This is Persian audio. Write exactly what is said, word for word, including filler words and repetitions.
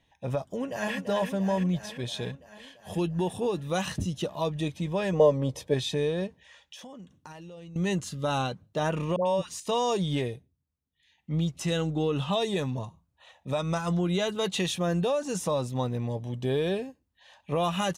و اون اهداف ما میت بشه. خود به خود وقتی که ابجکتیوهای ما میت بشه، چون الاینمنت و در راستای میترم گول های ما و مأموریت و چشمانداز سازمان ما بوده، راحت